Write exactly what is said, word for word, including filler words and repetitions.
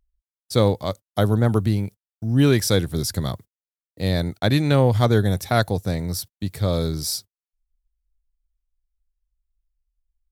So uh, I remember being really excited for this to come out. And I didn't know how they were going to tackle things because